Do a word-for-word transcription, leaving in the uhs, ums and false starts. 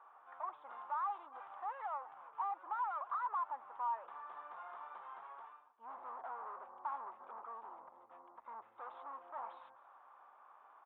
ocean riding with turtles. And tomorrow I'm off on safari. Using only the finest ingredients. Sensationally fresh.